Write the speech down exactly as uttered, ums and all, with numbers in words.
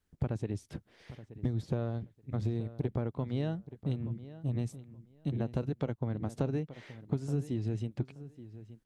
para hacer esto. Me gusta, no sé, preparo comida en, en, es- en la tarde para comer más tarde, cosas así. O sea, siento que